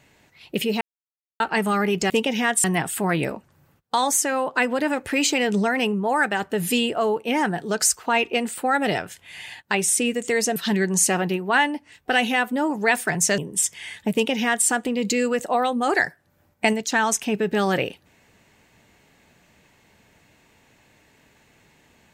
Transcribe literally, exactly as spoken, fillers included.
If you have, I've already done, I think it had done that for you. Also, I would have appreciated learning more about the V O M. It looks quite informative. I see that there's one hundred seventy-one, but I have no reference. I think it had something to do with oral motor and the child's capability.